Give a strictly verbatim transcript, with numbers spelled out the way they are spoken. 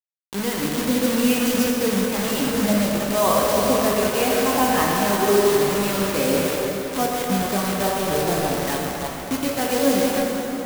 이는 기준금리의 지속적 인상이 지난해부터 주택가격의 하방 압력으로 작용해올 때 첫 긍정적 결과입니다. 주택가격은